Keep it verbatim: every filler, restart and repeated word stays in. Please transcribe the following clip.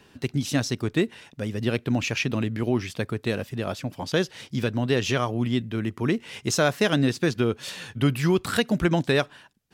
technicien à ses côtés, bah, il va directement chercher dans les bureaux juste à côté à la Fédération française, il va demander à Gérard Houllier de l'épauler, et ça va faire une espèce de, de duo très complémentaire.